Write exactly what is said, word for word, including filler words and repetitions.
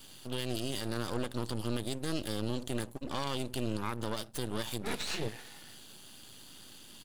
يعني ايه اللي انا اقول لك نقطه مهمه جدا، آه ممكن اكون اه يمكن عدى وقت الواحد